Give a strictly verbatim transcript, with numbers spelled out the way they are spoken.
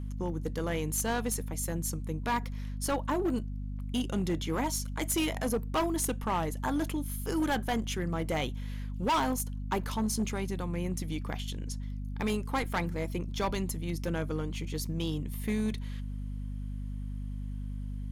with the delay in service if I send something back, so I wouldn't eat under duress. I'd see it as a bonus surprise, a little food adventure in my day, whilst I concentrated on my interview questions. I mean, quite frankly, I think job interviews done over lunch are just mean. Food